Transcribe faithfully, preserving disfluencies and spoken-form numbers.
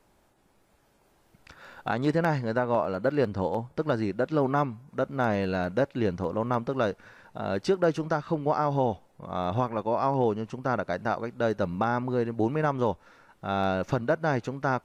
À, như thế này người ta gọi là đất liền thổ, tức là gì? Đất lâu năm. Đất này là đất liền thổ lâu năm, tức là à, trước đây chúng ta không có ao hồ, à, hoặc là có ao hồ nhưng chúng ta đã cải tạo cách đây tầm ba mươi đến bốn mươi năm rồi. À, phần đất này chúng ta